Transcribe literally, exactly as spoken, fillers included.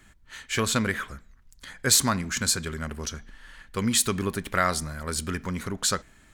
Šel jsem rychle. Esmani už neseděli na dvoře. To místo bylo teď prázdné, ale zbyly po nich ruksak.